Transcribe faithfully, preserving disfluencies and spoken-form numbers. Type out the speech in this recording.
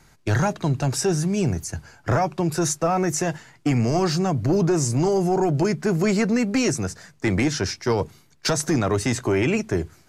І раптом там все зміниться, раптом це станеться, і можна буде знову робити вигідний бізнес. Тим більше, що частина російської еліти